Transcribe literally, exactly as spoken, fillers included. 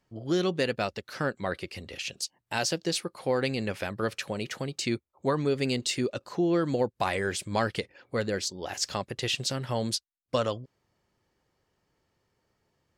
A little bit about the current market conditions. As of this recording in November of twenty twenty-two, we're moving into a cooler, more buyer's market where there's less competitions on homes, but a